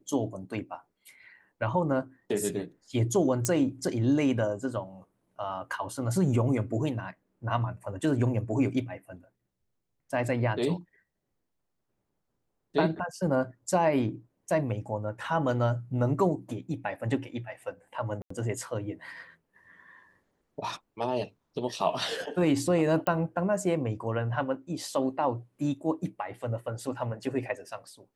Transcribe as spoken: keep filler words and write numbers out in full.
作文，对吧？然后呢，对对对，写作文这一这一类的这种呃考试呢，是永远不会拿拿满分的，就是永远不会有一百分的，在在亚洲。但但是呢，在在美国呢，他们呢能够给一百分就给一百分，他们的这些测验。哇，妈呀！这么好啊！对，所以呢，当当那些美国人他们一收到低过一百分的分数，他们就会开始上诉。